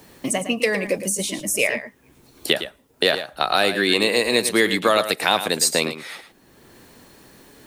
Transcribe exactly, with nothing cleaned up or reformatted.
I think they're in a good position this year. Yeah, yeah, yeah I agree. And, it, and it's weird. You brought up the confidence thing.